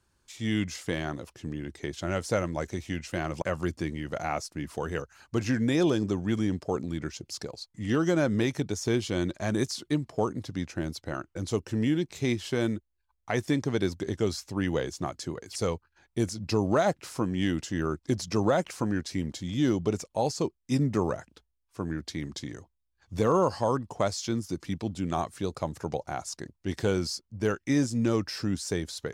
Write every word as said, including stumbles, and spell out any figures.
huge fan of communication. And I've said I'm like a huge fan of everything you've asked me for here, but you're nailing the really important leadership skills. You're going to make a decision, and it's important to be transparent. And so communication, I think of it as it goes three ways, not two ways. So it's direct from you to your, it's direct from your team to you, but it's also indirect from your team to you. There are hard questions that people do not feel comfortable asking because there is no true safe space.